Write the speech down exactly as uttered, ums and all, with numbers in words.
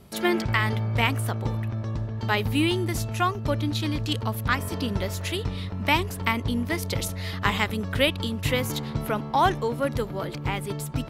and bank support. By viewing the strong potentiality of I C T industry, banks and investors are having great interest from all over the world as it's become